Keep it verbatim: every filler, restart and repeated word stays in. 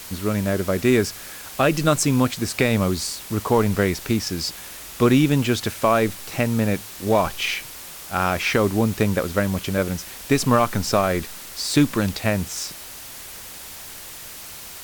was running out of ideas. I did not see much of this game. I was recording various pieces, but even just a five, ten minute watch uh, showed one thing that was very much in evidence. This Moroccan side, super intense,